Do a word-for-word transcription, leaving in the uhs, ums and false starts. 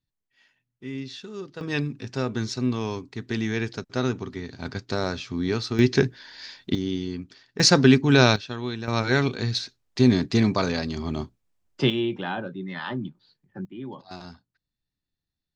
Y yo también estaba pensando qué peli ver esta tarde porque acá está lluvioso, ¿viste? Y esa película, Sharkboy Lava Girl, es, tiene, tiene un par de años, ¿o no? Sí, claro, tiene años, es antigua. Ah,